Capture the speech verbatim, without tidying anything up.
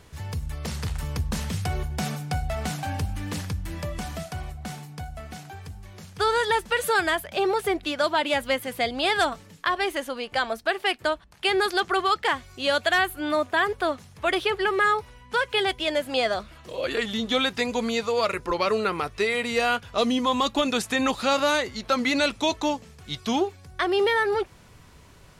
Todas las personas hemos sentido varias veces el miedo. A veces ubicamos perfecto qué nos lo provoca y otras no tanto. Por ejemplo, Mau, ¿tú a qué le tienes miedo? Ay, Aileen, yo le tengo miedo a reprobar una materia, a mi mamá cuando esté enojada y también al coco. ¿Y tú? A mí me dan mucho...